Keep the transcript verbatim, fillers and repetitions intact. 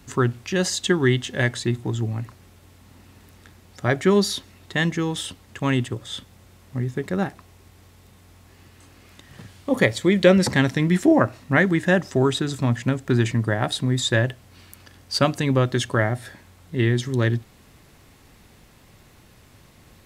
for it just to reach x equals one. five joules, ten joules, twenty joules. What do you think of that? Okay, so we've done this kind of thing before, right? We've had force as a function of position graphs, and we've said something about this graph is related